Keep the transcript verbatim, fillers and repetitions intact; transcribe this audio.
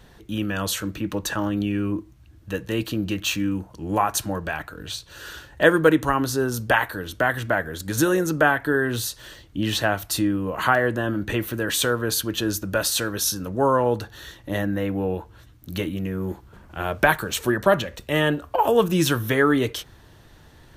emails from people telling you that they can get you lots more backers. Everybody promises backers, backers, backers, gazillions of backers. You just have to hire them and pay for their service, which is the best service in the world, and they will get you new uh, backers for your project. And all of these are very